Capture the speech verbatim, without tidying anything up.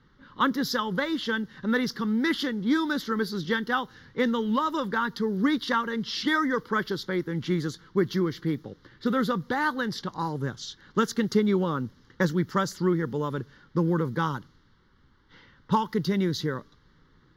unto salvation, and that He's commissioned you, Mister and Missus Gentile, in the love of God to reach out and share your precious faith in Jesus with Jewish people. So there's a balance to all this. Let's continue on as we press through here, beloved, the Word of God. Paul continues here.